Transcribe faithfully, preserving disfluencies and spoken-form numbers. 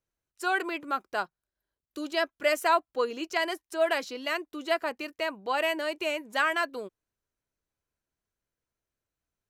चड मीठ मागता! तुजें प्रेसांव पयलींच्यानच चड आशिल्ल्यान तुजेखातीर तें बरें न्हय तें जाणा तूं.